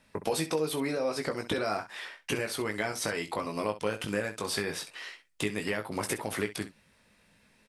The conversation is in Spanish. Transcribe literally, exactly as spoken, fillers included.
El propósito de su vida básicamente era tener su venganza y cuando no lo puede tener, entonces tiene, llega como este conflicto